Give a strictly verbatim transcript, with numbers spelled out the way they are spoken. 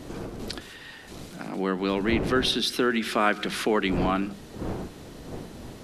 uh, where we'll read verses thirty-five to forty-one.